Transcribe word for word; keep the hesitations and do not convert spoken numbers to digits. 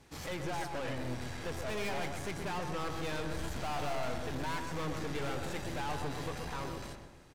Exactly. They're spinning at like six thousand R P M. It's about uh, the maximum is going to be around six thousand foot-pounds